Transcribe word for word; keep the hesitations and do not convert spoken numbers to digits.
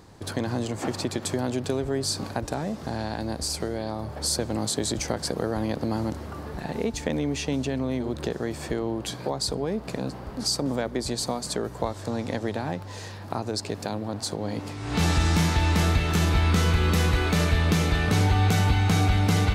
Between one hundred fifty to two hundred deliveries a day, uh, and that's through our seven Isuzu trucks that we're running at the moment. Uh, each vending machine generally would get refilled twice a week. Uh, some of our busier sites do require filling every day, others get done once a week.